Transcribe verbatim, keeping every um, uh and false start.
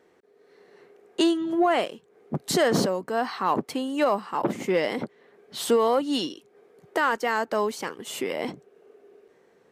因为这首歌好听又好学，所以大家都想学。